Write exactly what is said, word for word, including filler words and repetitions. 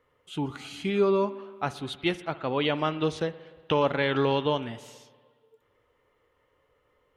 surgido a sus pies acabó llamándose Torrelodones.